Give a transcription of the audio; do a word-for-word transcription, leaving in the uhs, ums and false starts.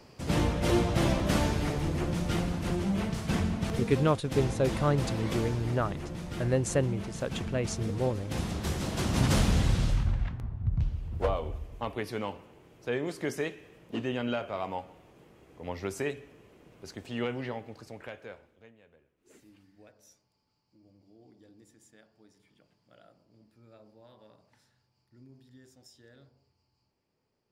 He could not have been so kind to me during the night, and then send me to such a place in the morning. Waouh, impressionnant. Savez-vous ce que c'est? L'idée vient de là apparemment. Comment je le sais? Parce que figurez-vous, j'ai rencontré son créateur, Rémi Abel. C'est une boîte où en gros il y a le nécessaire pour les étudiants. Voilà, on peut avoir le mobilier essentiel,